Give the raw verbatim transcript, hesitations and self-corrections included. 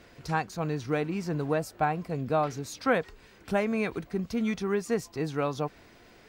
Attacks on Israelis in the West Bank and Gaza Strip, claiming it would continue to resist Israel's occupation.